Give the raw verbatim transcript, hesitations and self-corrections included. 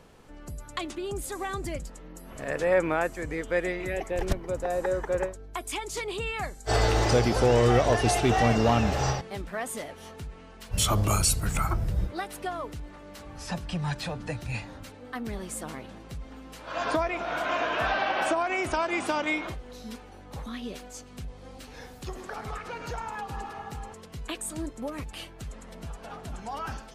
I'm being surrounded. अरे माँ चुदी पर ये अचानक बता रहे हो करे. Attention here. thirty-four of his three point one. Impressive. शाबाश बेटा. Let's go. सबकी माँ चोद देंगे. I'm really sorry. Sorry. Sorry, sorry, sorry. Keep quiet. You've got my child. Excellent work.